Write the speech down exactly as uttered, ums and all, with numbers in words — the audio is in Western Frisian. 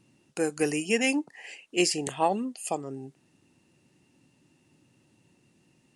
Begelieding is yn hannen fan in